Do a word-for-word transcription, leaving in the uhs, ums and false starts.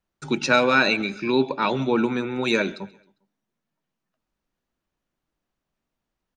escuchaba en el club a un volumen muy alto.